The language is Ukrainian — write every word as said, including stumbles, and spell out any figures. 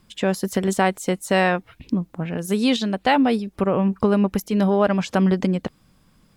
що соціалізація – це, ну, може, заїжджена тема, коли ми постійно говоримо, що там людині